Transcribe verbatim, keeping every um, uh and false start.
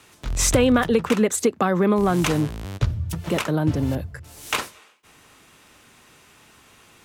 Stay Matte Liquid Lipstick by Rimmel London. Get the London look.